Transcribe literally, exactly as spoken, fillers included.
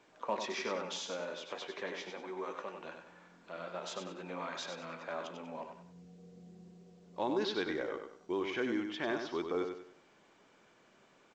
quality assurance uh, specification that we work under. Uh, that's under the new I S O nine thousand one. On this video, we'll show you tests with both